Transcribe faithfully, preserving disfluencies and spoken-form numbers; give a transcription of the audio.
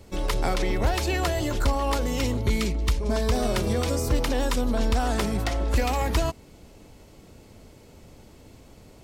I'll be right here when you're calling me. My love, you're the sweetness of my life. You're the